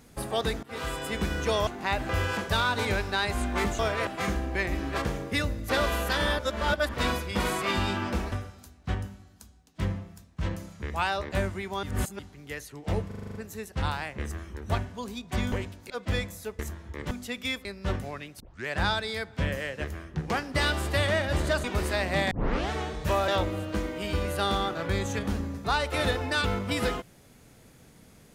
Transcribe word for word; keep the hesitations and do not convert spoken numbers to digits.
For the kids to enjoy, have naughty or nice, which way you've been. He'll tell Santa about the things he's seen. While everyone's sleeping, guess who opens his eyes? What will he do? Wake a big surprise to give in the morning. To get out of your bed, run downstairs, just see what's ahead. But he's on a mission, like it or not, he's a